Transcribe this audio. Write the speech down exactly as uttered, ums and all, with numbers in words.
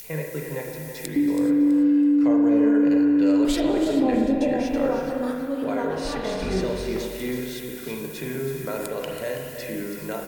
mechanically connected to your carburetor and uh, electronically connected to your starter. Wire a sixty Celsius fuse between the two, mounted on the head to not